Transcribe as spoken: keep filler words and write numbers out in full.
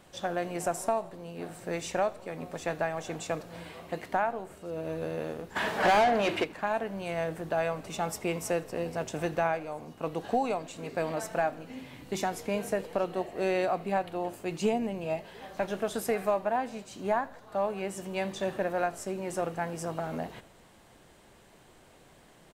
Szalenie zasobni w środki, oni posiadają osiemdziesiąt hektarów, pralnie, piekarnie, wydają tysiąc pięćset, znaczy wydają, produkują ci niepełnosprawni tysiąc pięćset obiadów dziennie. Także proszę sobie wyobrazić, jak to jest w Niemczech rewelacyjnie zorganizowane.